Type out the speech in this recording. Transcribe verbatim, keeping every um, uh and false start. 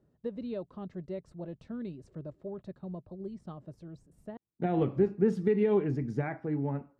The video contradicts what attorneys for the four Tacoma police officers said. Now look, this, this video is exactly what